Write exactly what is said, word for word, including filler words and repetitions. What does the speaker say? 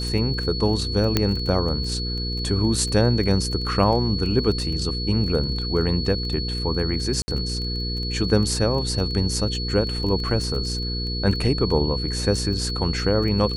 think that those valiant barons, to whose stand against the crown the liberties of England were indebted for their existence, should themselves have been such dreadful oppressors, and capable of excesses contrary not